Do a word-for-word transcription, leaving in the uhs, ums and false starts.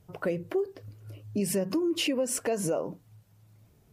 пот и задумчиво сказал: